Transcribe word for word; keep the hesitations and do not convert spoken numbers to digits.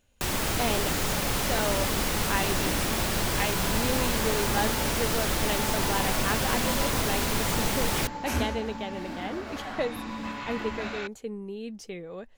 And so I I really, really love your book, and I'm so glad I have the audiobook, and I can listen to it again and again and again because I think I'm going to need to.